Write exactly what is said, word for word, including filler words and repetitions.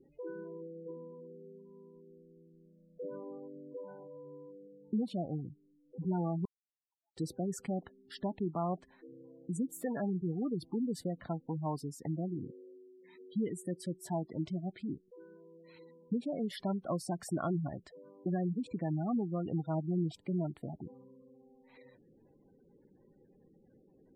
Michael, blauer Hut, des Basecap, Stoppelbart, sitzt in einem Büro des Bundeswehrkrankenhauses in Berlin. Hier ist er zurzeit in Therapie. Michael stammt aus Sachsen-Anhalt. Sein richtiger Name soll im Radio nicht genannt werden.